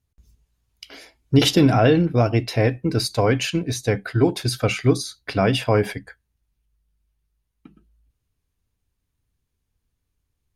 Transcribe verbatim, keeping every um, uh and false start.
Nicht in allen Varietäten des Deutschen ist der Glotisverschluss gleich häufig.